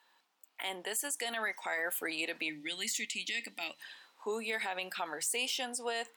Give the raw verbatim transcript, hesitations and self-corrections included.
And this is going to require for you to be really strategic about who you're having conversations with,